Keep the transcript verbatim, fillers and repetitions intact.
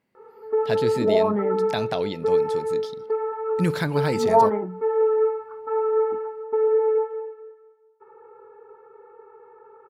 他就是连当导演都很做自己。你有看过他以前的作品？